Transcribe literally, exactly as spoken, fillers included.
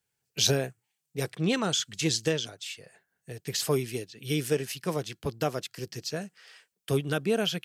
że jak nie masz gdzie zderzać się tych swojej wiedzy, jej weryfikować i poddawać krytyce, to nabierasz